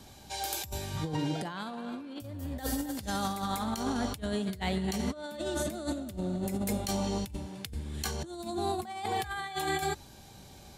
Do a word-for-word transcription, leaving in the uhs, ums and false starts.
vùng cao nguyên đông đỏ trời lạnh với sương mù.